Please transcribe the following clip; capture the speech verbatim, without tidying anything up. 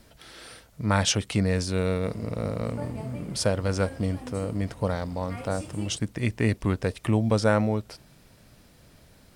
máshogy kinéző szervezet, mint, mint korábban. Tehát most itt, itt épült egy klub az elmúlt